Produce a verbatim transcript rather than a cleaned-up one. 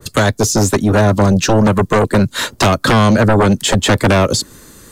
practices that you have on jewel never broken dot com. Everyone should check it out.